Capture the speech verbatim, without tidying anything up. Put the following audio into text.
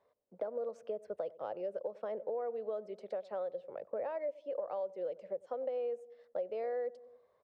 dumb little skits with like audios that we'll find, or we will do TikTok challenges for my choreography, or I'll do like different sunbaes. Like they're